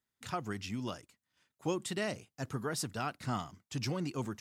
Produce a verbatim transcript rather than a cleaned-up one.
Coverage you like. Quote today at Progressive dot com to join the over